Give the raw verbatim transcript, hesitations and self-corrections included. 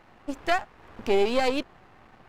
que debía ir